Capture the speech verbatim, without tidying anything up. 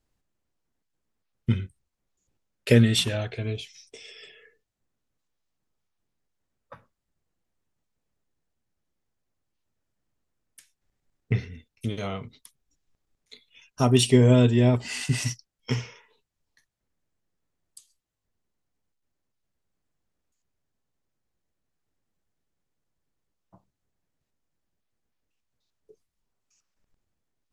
Mhm. Kenne ich, ja, kenne ich. Mhm. Ja, habe ich gehört, ja.